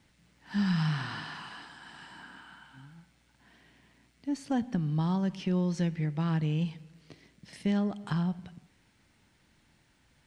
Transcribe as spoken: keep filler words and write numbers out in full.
Just let the molecules of your body fill up